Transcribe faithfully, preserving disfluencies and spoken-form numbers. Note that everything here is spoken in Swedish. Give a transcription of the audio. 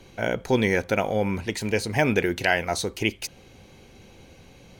på nyheterna om liksom det som händer i Ukraina, så krig